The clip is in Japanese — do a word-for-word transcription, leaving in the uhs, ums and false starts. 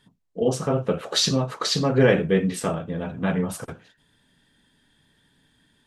大阪だったら福島、福島ぐらいの便利さにはななりますかね。